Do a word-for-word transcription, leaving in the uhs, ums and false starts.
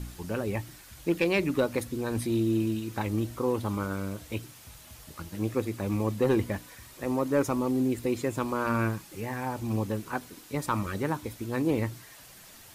udahlah ya. Ini kayaknya juga castingan si Time Micro sama eh bukan Time Micro sih, Time Model ya. Time Model sama Mini Station sama ya Modern Art ya sama aja lah castingannya ya.